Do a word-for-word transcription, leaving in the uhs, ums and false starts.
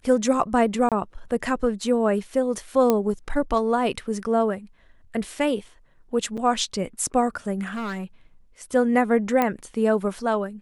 till drop by drop the cup of joy filled full with purple light was glowing, and faith, which washed it sparkling high, still never dreamt the overflowing.